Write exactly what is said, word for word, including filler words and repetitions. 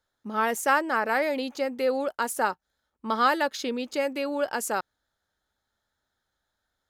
म्हाळसा नारायणीचें देवूळ आसा, महालक्षीमीचें देवूळ आसा.